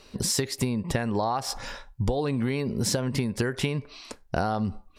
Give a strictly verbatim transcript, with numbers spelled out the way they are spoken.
sixteen ten loss. Bowling Green, seventeen thirteen. Um,